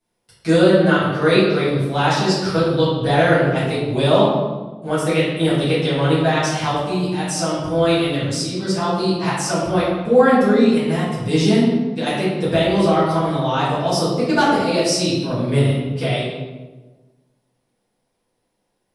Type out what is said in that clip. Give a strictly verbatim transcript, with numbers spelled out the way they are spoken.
Good, not great. Great in flashes. Could look better, and I think will once they get, you know, they get their running backs healthy at some point and their receivers healthy at some point. Four and three in that division. I think the Bengals are coming alive, but also think about the A F C for a minute, okay?